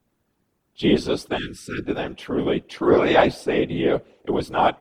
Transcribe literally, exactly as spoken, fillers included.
Jesus then said to them, Truly, truly, I say to you, it was not